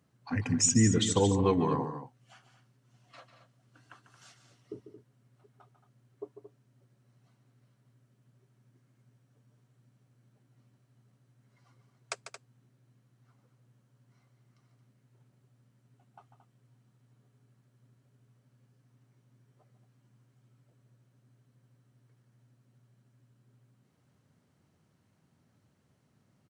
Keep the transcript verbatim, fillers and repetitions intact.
I can see the soul of the world.